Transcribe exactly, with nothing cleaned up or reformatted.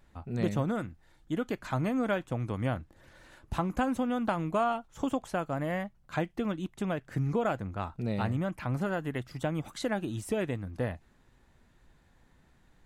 근데 네. 저는 이렇게 강행을 할 정도면 방탄소년단과 소속사 간의 갈등을 입증할 근거라든가 네. 아니면 당사자들의 주장이 확실하게 있어야 됐는데